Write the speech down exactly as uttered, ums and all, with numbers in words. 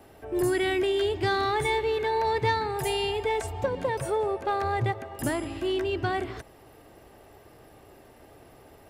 मुरली गान विनोद वेदस्तुत भूपाद बर्हिनि बर्ह